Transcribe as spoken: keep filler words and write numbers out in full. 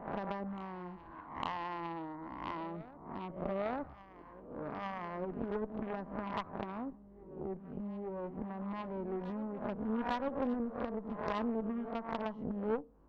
Sabana à Brest, et puis l'autre qui va Saint-Parfum. Et puis euh, finalement les, les loups, ça finit pareil comme une histoire de petite femme, les loups passent par la cheminée.